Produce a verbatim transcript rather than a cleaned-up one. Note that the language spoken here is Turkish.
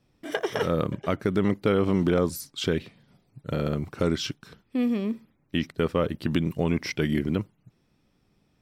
Akademik tarafım biraz şey karışık. Hı hı. İlk defa iki bin on üçte girdim.